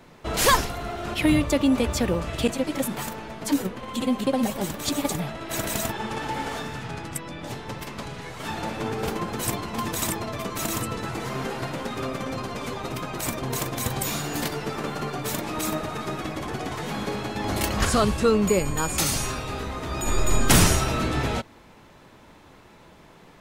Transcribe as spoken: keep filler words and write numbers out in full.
효율적인 대처로 계지를 꿰뚫었습니다. 참고로 기계는 미래반의 말 따위 쉽게 하지 않아요. 전투응대에 나선다.